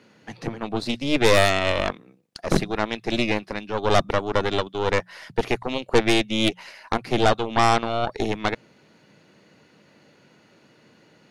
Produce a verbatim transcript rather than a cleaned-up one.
Meno positive è, è sicuramente lì che entra in gioco la bravura dell'autore, perché comunque vedi anche il lato umano e magari